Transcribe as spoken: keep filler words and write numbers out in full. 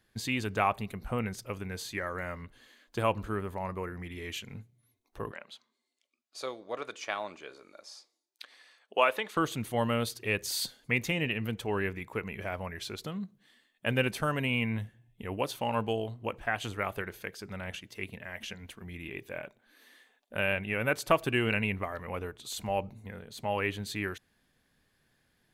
C is adopting components of the NIST C R M to help improve the vulnerability remediation programs. So what are the challenges in this? Well, I think first and foremost, it's maintaining an inventory of the equipment you have on your system, and then determining, you know, what's vulnerable, what patches are out there to fix it, and then actually taking action to remediate that. And, you know, and that's tough to do in any environment, whether it's a small, you know, a small agency or